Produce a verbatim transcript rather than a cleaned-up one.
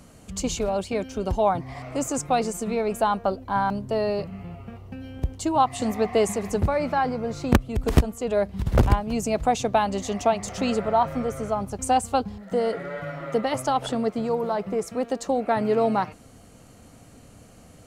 tissue out here through the horn. This is quite a severe example. Um, the two options with this, if it's a very valuable sheep, you could consider um, using a pressure bandage and trying to treat it, but often this is unsuccessful. The, the best option with a yole like this, with the toe granuloma,